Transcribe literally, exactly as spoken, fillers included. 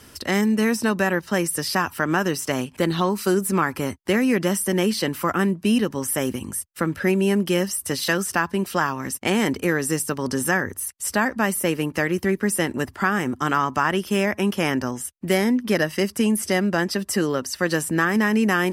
And there's no better place to shop for Mother's Day than Whole Foods Market. They're your destination for unbeatable savings. From premium gifts to show-stopping flowers and irresistible desserts. Start by saving thirty-three percent with Prime on all body care and candles. Then get a fifteen stem bunch of tulips for just nine ninety-nine